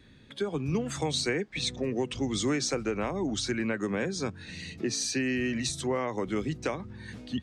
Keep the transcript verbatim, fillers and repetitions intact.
Acteurs non français, puisqu'on retrouve Zoé Saldana ou Selena Gomez, et c'est l'histoire de Rita qui